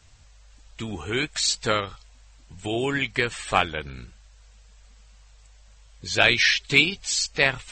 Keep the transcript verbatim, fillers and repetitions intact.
du höchster Wohlgefallen. Sei stets der